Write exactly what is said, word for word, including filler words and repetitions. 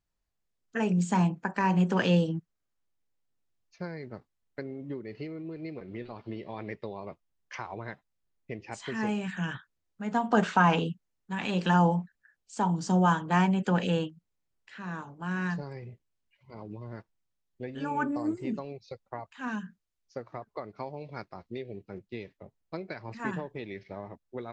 เปล่งแสงประกายในตัวเองใช่แบบเป็นอยู่ในที่มืดๆนี่เหมือนมีหลอดนีออนในตัวแบบขาวมากเห็นชัดใช่สุดค่ะไม่ต้องเปิดไฟนางเอกเราส่องสว่างได้ในตัวเองขาวมากๆใช่ขาวมากและยิ่งลุ้นตอนที่ต้องสครับค่ะสครับก่อนเข้าห้องผ่าตัดนี่ผมสังเกตแบบตั้งแต่ Hospital ค่ะ Playlist แล้วครับเวลา